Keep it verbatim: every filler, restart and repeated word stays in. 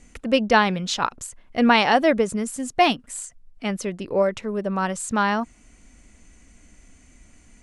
The big diamond shops, and my other business is banks," answered the orator with a modest smile.